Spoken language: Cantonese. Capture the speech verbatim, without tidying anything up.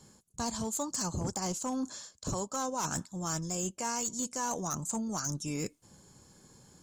八號風球好大風，土瓜灣環利街依家橫風橫雨